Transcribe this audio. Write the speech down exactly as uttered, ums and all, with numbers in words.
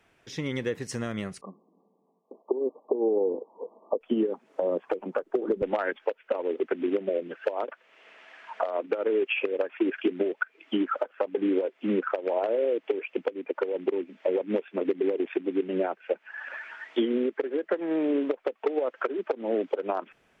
Решение недоофіційного Мінську. Просто такі, скажімо так, погляди мають підстави, це безумовний факт. До речі, російський бок їх особливо і не ховає, то, що політика в відносинах до Білорусі буде мінятися. І при цьому достатково відкрито, ну, принаймні.